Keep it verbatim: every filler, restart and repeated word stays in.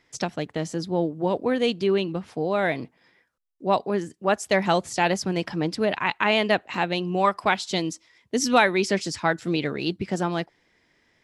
stuff like this is, well, what were they doing before? And what was, what's their health status when they come into it? I, I end up having more questions. This is why research is hard for me to read, because I'm like,